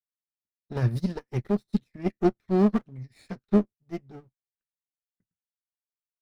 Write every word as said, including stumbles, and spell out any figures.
La ville est constituée autour du château d'Edon.